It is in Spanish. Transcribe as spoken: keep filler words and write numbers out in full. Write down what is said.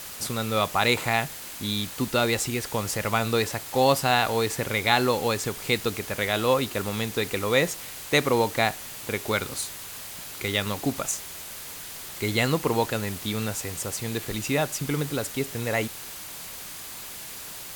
una nueva pareja y tú todavía sigues conservando esa cosa o ese regalo o ese objeto que te regaló y que al momento de que lo ves te provoca recuerdos que ya no ocupas, que ya no provocan en ti una sensación de felicidad, simplemente las quieres tener ahí.